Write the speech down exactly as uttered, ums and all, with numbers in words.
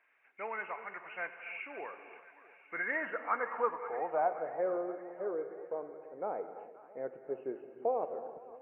No one is one hundred percent sure, but it is unequivocal that the Herod, Herod from tonight, Antipas's father,